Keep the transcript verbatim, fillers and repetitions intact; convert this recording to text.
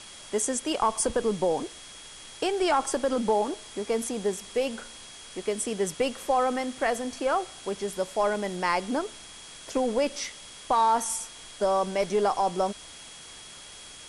This is the occipital bone. In the occipital bone, you can see this big, you can see this big foramen present here, which is the foramen magnum, through which pass the medulla oblongata.